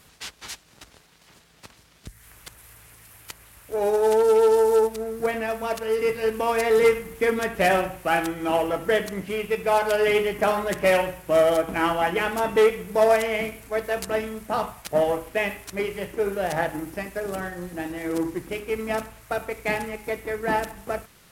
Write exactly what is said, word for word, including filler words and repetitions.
Oh, when I was a little boy, I lived to myself, and all the bread and cheese I got, I laid it on the shelf. But now I am a big boy, ain't worth a blame top. Paul sent me to school, I hadn't sent to learn, and they would be taking me up, Papa, can you get your rabbit?